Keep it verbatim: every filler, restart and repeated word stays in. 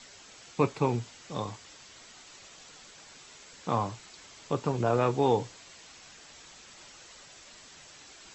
보통, 어, 어, 보통 나가고,